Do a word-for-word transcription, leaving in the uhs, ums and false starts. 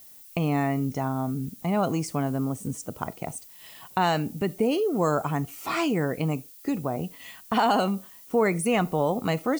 And um, I know at least one of them listens to the podcast. Um, but they were on fire in a good way. Um, for example, my first